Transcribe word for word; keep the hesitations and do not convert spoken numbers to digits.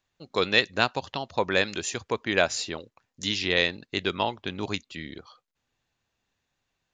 On connaît d'importants problèmes de surpopulation, d'hygiène et de manque de nourriture.